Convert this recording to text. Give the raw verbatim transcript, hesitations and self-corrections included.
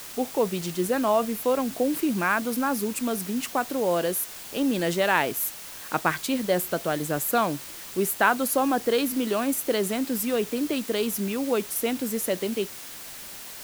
por covid dezenove foram confirmados nas últimas vinte e quatro horas em Minas Gerais. A partir desta atualização, o estado soma três milhões trezentos e oitenta e três mil oitocentos e setenta e